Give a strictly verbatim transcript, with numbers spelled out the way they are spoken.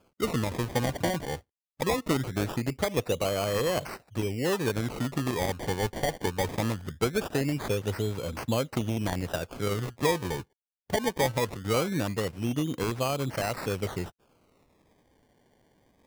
This is a message from our sponsor. I'd like to introduce you to Publica by I A S, the award-winning C T V ad server trusted by some of the biggest streaming services and smart T V manufacturers globally. Publica has a growing number of leading A V O D and SaaS services